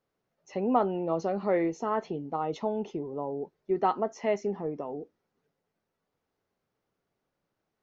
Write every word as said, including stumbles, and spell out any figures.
請問我想去沙田大涌橋路，要搭乜車先去到